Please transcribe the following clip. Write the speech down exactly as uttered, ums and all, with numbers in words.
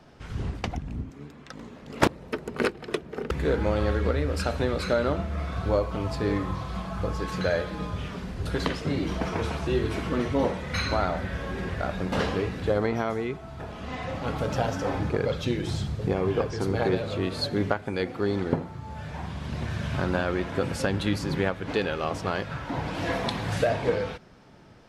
Good morning everybody, what's happening, what's going on? Welcome to, what's it today? Christmas Eve. Christmas Eve, it's the twenty-fourth. Wow, that happened quickly. Jeremy, how are you? I'm fantastic. Good. We've got juice. Yeah, we got some good ever. juice. We're back in the green room. And uh, we've got the same juices we had for dinner last night. That good.